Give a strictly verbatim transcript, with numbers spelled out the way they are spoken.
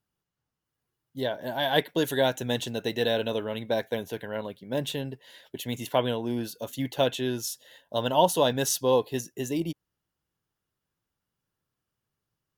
Yeah, and I, I completely forgot to mention that they did add another running back there in the second round, like you mentioned, which means he's probably going to lose a few touches. Um, and also, I misspoke. His his A D